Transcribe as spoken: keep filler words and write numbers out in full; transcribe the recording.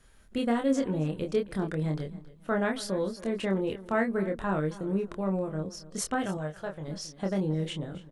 Be that as it may, it did comprehend it, for in our souls there germinate far greater powers than we poor mortals, despite all our cleverness, have any notion of.